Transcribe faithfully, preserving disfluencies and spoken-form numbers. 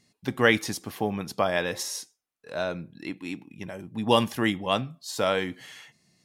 the greatest performance by Ellis. Um, it, we, you know, we won three one, so